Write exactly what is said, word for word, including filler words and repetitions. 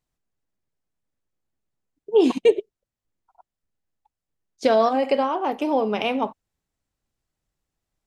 Trời ơi, cái đó là cái hồi mà em học